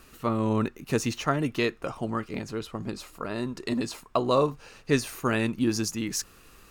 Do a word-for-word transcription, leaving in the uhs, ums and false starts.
phone because he's trying to get the homework answers from his friend, and his I love his friend uses the